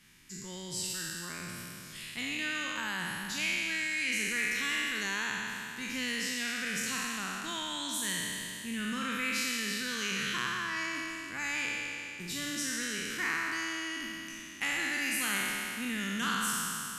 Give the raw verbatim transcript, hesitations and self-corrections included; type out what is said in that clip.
goals for growth. And you know, uh, January is a great time for that because, you know, everybody's talking about goals and, you know, motivation is really high, right? The gyms are really crowded. Everybody's like, you know, not